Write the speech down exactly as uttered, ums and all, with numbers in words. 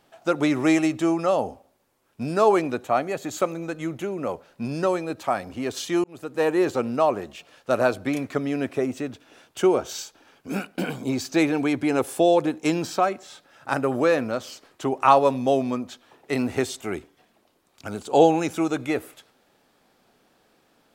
that we really do know. Knowing the time, yes, it's something that you do know. Knowing the time, he assumes that there is a knowledge that has been communicated to us. He's stating we've been afforded insights and awareness to our moment in history. And it's only through the gift